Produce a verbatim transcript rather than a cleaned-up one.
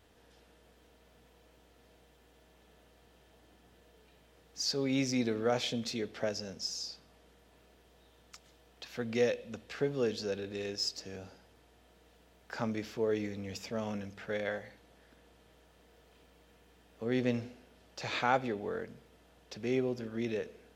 So easy to rush into your presence, to forget the privilege that it is to come before you in your throne in prayer, or even to have your word, to be able to read it,